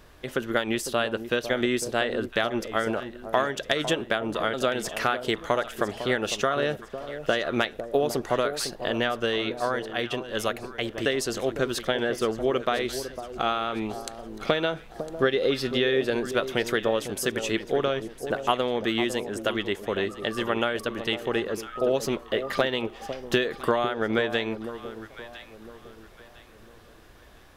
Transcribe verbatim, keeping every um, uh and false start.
Efforts we're going to use today. The first we're going to be using today is Bowden's own Orange Agent. Bowden's own is a car care product from here in Australia. They make awesome products, and now the Orange Agent is like an A P. This is all-purpose cleaner. It's a water-based um, cleaner, really easy to use, and it's about twenty-three dollars from Super Cheap Auto. The other one we'll be using is W D forty. As everyone knows, W D forty is awesome at cleaning dirt, grime, removing